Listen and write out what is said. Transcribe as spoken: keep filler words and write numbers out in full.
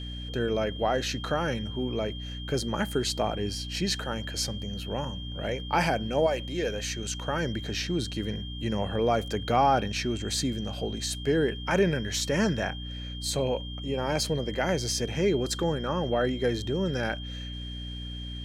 They're like, why is she crying? Who, like, because my first thought is she's crying because something's wrong, right? I had no idea that she was crying because she was giving, you know, her life to God and she was receiving the Holy Spirit. I didn't understand that. So, you know, I asked one of the guys, I said, hey, what's going on? Why are you guys doing that?